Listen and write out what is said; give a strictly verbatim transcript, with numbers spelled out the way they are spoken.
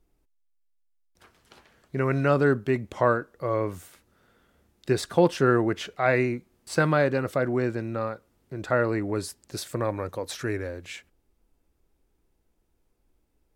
You know, another big part of this culture, which I semi-identified with and not entirely, was this phenomenon called straight edge.